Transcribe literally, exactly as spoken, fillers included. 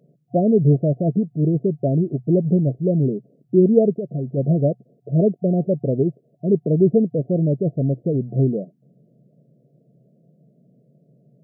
पाणढोसासाठी पुरेसे पाणी उपलब्ध नसल्यामुळे पेरियारच्या खालच्या भागात खारटपणाचा प्रवेश आणि प्रदूषण पसरण्याच्या समस्या उद्भवल्या.